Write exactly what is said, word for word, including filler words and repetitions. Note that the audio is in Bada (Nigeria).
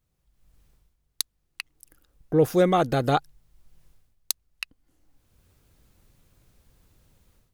Klofue ma dada